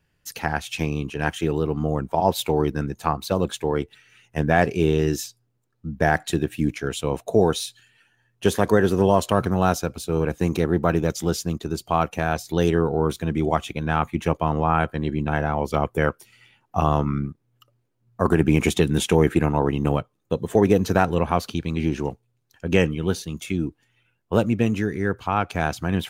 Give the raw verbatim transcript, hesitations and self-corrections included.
cast change and actually a little more involved story than the Tom Selleck story, and that is Back to the Future. So, of course, just like Raiders of the Lost Ark in the last episode, I think everybody that's listening to this podcast later or is going to be watching it now, if you jump on live, any of you night owls out there um, are going to be interested in the story if you don't already know it. But before we get into that, little housekeeping as usual. Again, you're listening to Let Me Bend Your Ear podcast. My name is